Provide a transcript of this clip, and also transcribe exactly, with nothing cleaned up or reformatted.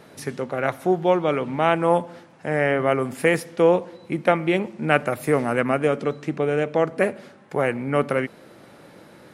Se tocará fútbol, balonmano, eh, baloncesto y también natación, además de otros tipos de deportes, pues no tradicionales.